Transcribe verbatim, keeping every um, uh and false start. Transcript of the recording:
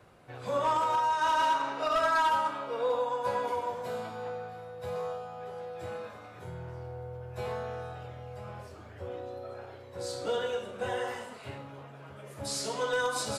There's money in the bank from someone else's